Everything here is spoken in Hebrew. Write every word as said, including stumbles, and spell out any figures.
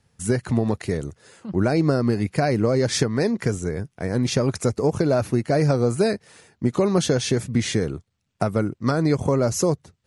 זה כמו מקל. אולי אם האמריקאי לא היה שמן כזה, היה נשאר קצת אוכל לאפריקאי הרזה, מכל מה שהשף בישל. אבל מה אני יכול לעשות?